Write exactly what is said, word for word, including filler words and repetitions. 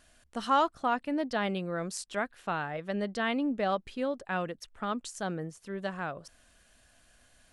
The hall clock in the dining room struck five, and the dining bell pealed out its prompt summons through the house.